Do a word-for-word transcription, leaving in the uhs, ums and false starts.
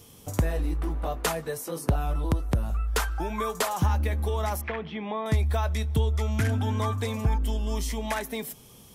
Pele do papai dessas garotas. O meu barraco é coração de mãe, cabe todo mundo. Não tem muito luxo, mas tem